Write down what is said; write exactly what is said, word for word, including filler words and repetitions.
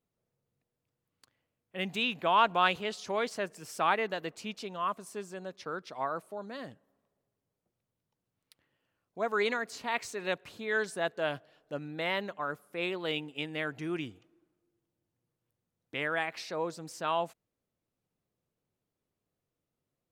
And indeed, God, by his choice, has decided that the teaching offices in the church are for men. However, in our text, it appears that the, the men are failing in their duty. Barak shows himself